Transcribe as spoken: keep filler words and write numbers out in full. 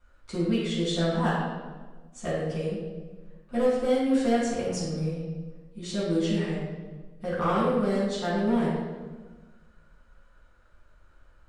"To wish you shall have," said the king. "But if then you fail to answer me, you shall lose your head, and all your land shall be mine."